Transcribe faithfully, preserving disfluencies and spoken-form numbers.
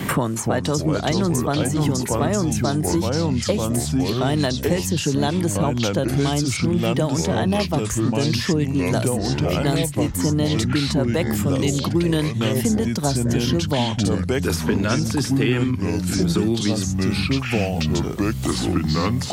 Von zweitausendeinundzwanzig und zweitausendzweiundzwanzig ächzt die rheinland-pfälzische Landeshauptstadt Mainz nun wieder unter einer wachsenden Schuldenlast. Finanzdezernent Günter Beck von den Grünen findet drastische Worte. Das Finanzsystem, so wie es